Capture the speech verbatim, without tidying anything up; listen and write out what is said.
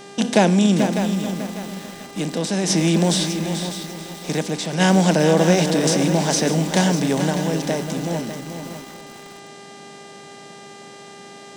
el camino. Y entonces decidimos y reflexionamos alrededor de esto y decidimos hacer un cambio, una vuelta de timón.